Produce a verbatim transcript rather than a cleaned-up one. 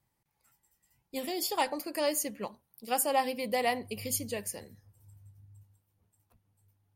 Ils réussirent à contrecarrer ces plans, grâce à l'arrivée d'Alan et Chrissy Jackson.